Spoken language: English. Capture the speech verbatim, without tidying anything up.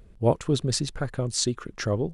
What was Missus Packard's secret trouble?